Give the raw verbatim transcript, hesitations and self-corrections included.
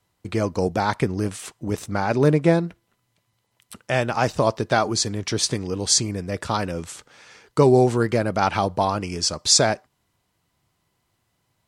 Miguel go back and live with Madeline again. And I thought that that was an interesting little scene, and they kind of go over again about how Bonnie is upset.